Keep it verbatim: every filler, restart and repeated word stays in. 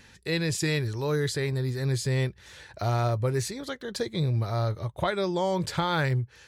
innocent. His lawyer saying that he's innocent. Uh, but it seems like they're taking uh, a, quite a long time